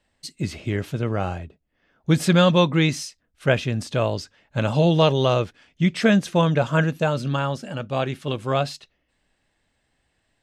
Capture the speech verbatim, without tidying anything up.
is here for the ride. With some elbow grease, fresh installs, and a whole lot of love, you transformed one hundred thousand miles and a body full of rust